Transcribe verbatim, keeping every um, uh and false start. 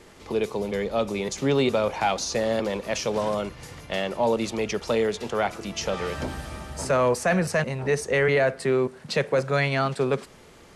political and very ugly. And it's really about how Sam and Echelon and all of these major players interact with each other. So Sam is sent in this area to check what's going on, to look